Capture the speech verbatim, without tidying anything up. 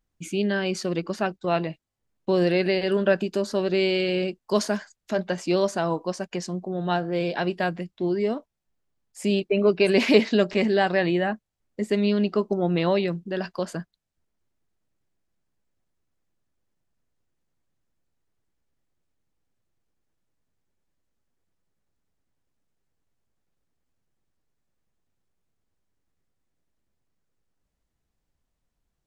medicina y sobre cosas actuales. Podré leer un ratito sobre cosas fantasiosas o cosas que son como más de hábitat de estudio. Si tengo que leer lo que es la realidad, ese es mi único como meollo de las cosas.